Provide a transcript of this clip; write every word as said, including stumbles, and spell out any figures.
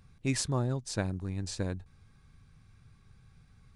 He smiled sadly and said,